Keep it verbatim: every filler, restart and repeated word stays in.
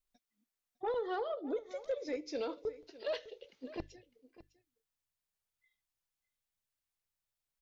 Aham, muito inteligente, não? Nunca tinha.